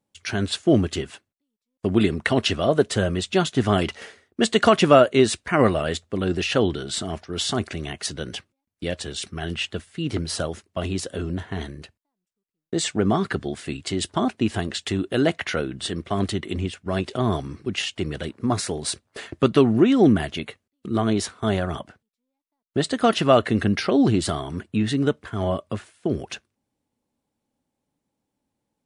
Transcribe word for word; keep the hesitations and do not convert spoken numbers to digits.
transformative. For William Kochevar, the term is justified. Mister Kochevar is paralysed below the shoulders after a cycling accident, yet has managed to feed himself by his own hand. This remarkable feat is partly thanks to electrodes implanted in his right arm, which stimulate muscles. But the real magic lies higher up. Mister Kochevar can control his arm using the power of thought.